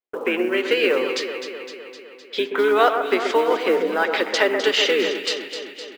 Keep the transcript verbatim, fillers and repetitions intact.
been revealed. He grew up before him like a tender shoot.